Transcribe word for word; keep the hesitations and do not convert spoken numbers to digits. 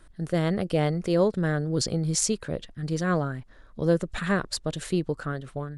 And then, again, the old man was in his secret, and his ally, although the perhaps but a feeble kind of one.